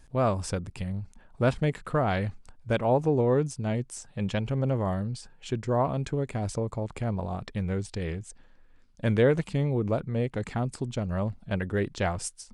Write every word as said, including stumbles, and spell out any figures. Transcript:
Well, said the king, let make a cry, that all the lords, knights, and gentlemen of arms should draw unto a castle called Camelot in those days, and there the king would let make a council general and a great jousts.